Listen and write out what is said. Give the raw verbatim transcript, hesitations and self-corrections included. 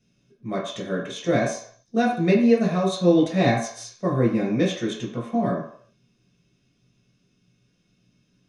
much to her distress, left many of the household tasks for her young mistress to perform.